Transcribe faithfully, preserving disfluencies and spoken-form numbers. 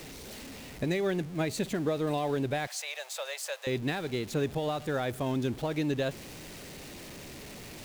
And they were in the, my sister and brother-in-law were in the back seat, and so they said they'd navigate. So they pull out their iPhones and plug in the desk.